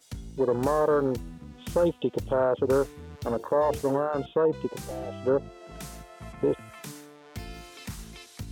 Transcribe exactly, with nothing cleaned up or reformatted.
with a modern safety capacitor and a cross the line safety capacitor. This